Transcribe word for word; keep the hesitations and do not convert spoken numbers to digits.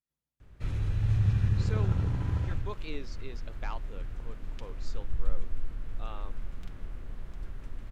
So, your book is is about the quote-unquote Silk Road. Um,